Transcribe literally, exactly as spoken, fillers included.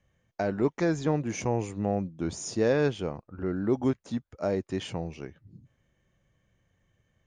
À l'occasion du changement de siège, le logotype a été changé.